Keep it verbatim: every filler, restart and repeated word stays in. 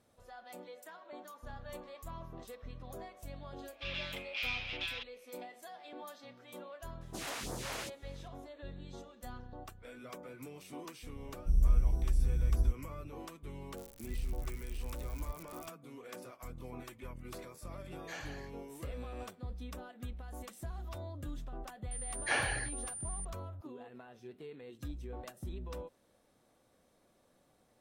Avec les armes et danse avec les paf. J'ai pris ton ex et moi je te laisse les paf. J'ai laissé Elsa et moi j'ai pris Lola. J'ai mes chances et le Michouda. Elle l'appelle mon chouchou, alors que c'est l'ex de Manodo. Michou plus méchant qu'un Mamadou. Et ça a tourné bien plus qu'un Saviano. C'est moi maintenant qui va lui passer le savon doux. J'parle pas d'elle, elle m'a dit que j'apprends pas le coup. Elle m'a jeté mais j'dis Dieu merci beau.